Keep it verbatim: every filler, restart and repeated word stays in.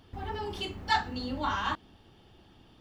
เพราะทำไมมึงคิดแบบนี้วะ